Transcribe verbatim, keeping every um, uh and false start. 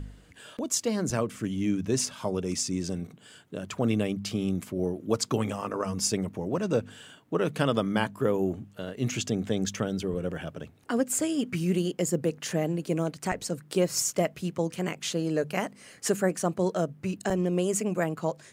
What stands out for you this holiday season, uh, twenty nineteen, for what's going on around Singapore? What are the what are kind of the macro uh, interesting things, trends, or whatever happening? I would say beauty is a big trend. You know, the types of gifts that people can actually look at. So, for example, a be- an amazing brand called